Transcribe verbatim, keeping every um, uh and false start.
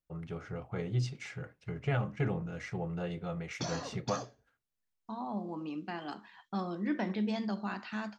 我们就是会一起吃，就是这样，这种的是我们的一个美食的习惯。哦，我明白了。呃，日本这边的话，它